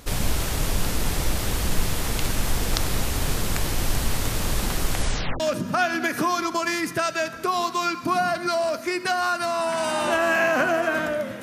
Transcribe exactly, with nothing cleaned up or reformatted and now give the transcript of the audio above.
Al mejor humorista de todo el pueblo gitano.